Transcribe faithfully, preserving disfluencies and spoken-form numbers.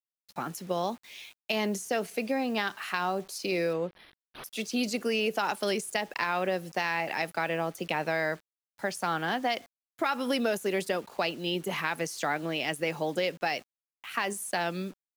responsible. And so figuring out how to strategically, thoughtfully step out of that I've got it all together persona that probably most leaders don't quite need to have as strongly as they hold it, but has some